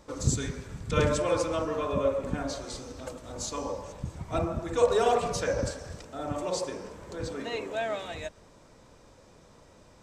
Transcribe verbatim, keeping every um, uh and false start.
to see Dave, as well as a number of other local councillors and, and, and so on. And we've got the architect, and I've lost him. Where's he? Lee, where are you?